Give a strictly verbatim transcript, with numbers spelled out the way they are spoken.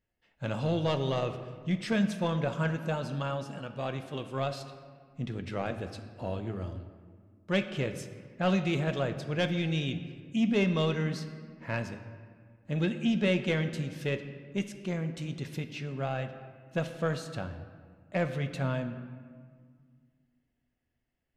and a whole lot of love, you transformed one hundred thousand miles and a body full of rust into a drive that's all your own. Brake kits, L E D headlights, whatever you need, eBay Motors has it. And with eBay Guaranteed Fit, it's guaranteed to fit your ride the first time, every time,